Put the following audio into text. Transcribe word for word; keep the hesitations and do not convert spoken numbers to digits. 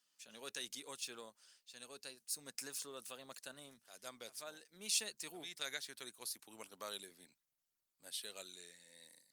שאני רואה את ההגיעות שלו, שאני רואה את תשומת לב שלו לדברים הקטנים. האדם בעצמו. אבל מי ש... תראו... מי התרגשתי אותו לקרוא סיפורים על רב אריה לוין, מאשר על...